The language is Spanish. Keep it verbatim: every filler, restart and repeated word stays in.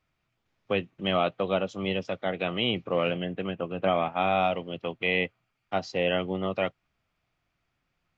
pues me va a tocar asumir esa carga a mí y probablemente me toque trabajar o me toque hacer alguna otra